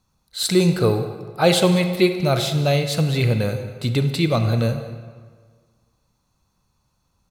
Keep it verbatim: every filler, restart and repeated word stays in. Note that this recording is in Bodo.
स्लिंखौ आइसोमेट्रिक नारसिननाय सोमजिहोनो दिदोमथि बांहोनो